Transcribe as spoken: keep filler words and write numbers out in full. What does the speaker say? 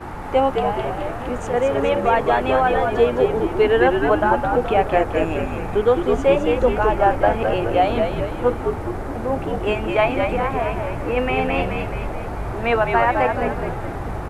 तो क्या है, शरीर में पाए जाने वाला जैव उत्प्रेरक पदार्थ को क्या कहते हैं? तो दोस्तों इसे ही तो कहा जाता है एंजाइम। तो एंजाइम क्या है ये मैंने मैं बताया था कि